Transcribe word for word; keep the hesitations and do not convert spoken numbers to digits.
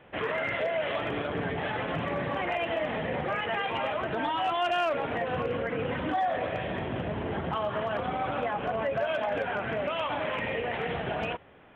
Come on, Autumn! Oh, the one. Yeah, the one.